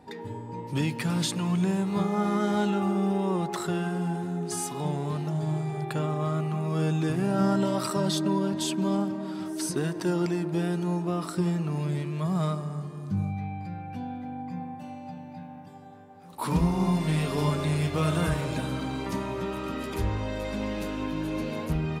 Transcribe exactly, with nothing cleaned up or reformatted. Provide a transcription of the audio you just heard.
ביקשנו למעלות חסרונה, קראנו אליה, לחשנו את שמה, בסתר ליבנו בכינו עמה. קומי רוני בלילה,